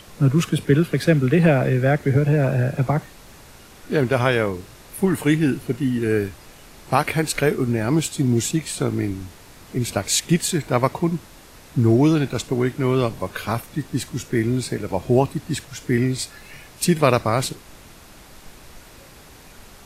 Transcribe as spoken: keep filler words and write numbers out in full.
når du skal spille for eksempel det her øh, værk, vi hørte her af, af Bach? Jamen, der har jeg jo fuld frihed, fordi øh, Bach, han skrev nærmest sin musik som en, en slags skitse. Der var kun noderne, der stod ikke noget om, hvor kraftigt de skulle spilles, eller hvor hurtigt de skulle spilles. Tit var der bare så